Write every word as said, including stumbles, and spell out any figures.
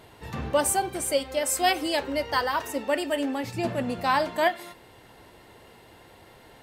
बसंत सेकिया स्वयं ही अपने तालाब से बड़ी बड़ी मछलियों को निकाल कर